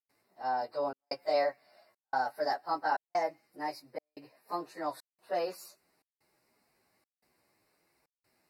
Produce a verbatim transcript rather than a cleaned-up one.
uh, going right there uh, for that pump out head. Nice big functional space.